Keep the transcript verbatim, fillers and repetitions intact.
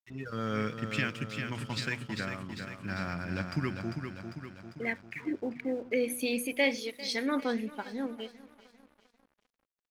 Et, euh, et puis il y a un truc typiquement français qui est la, la, la poule au pot. La poule au pot. Et c'est- C'est-à-dire, j'ai jamais entendu parler en vrai.